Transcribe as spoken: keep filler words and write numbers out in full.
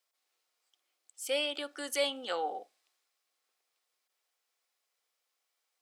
勢力全陽。